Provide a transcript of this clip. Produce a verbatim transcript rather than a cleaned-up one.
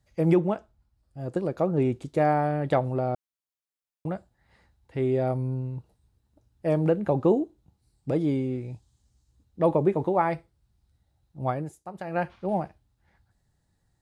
em Dung á, à, tức là có người cha chồng là đó, thì um, em đến cầu cứu, bởi vì đâu còn biết cầu cứu ai ngoài tắm sang ra, đúng không ạ?